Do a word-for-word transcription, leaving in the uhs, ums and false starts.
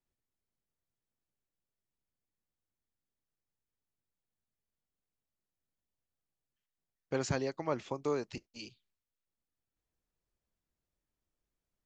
Pero salía como al fondo de ti.